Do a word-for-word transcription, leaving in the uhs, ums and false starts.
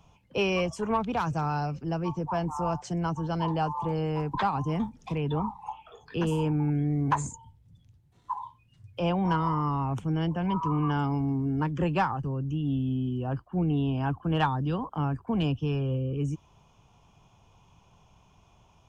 E su Roma Pirata l'avete penso accennato già nelle altre puntate, credo. E, um, è una fondamentalmente un, un aggregato di alcuni, alcune radio, alcune che esistono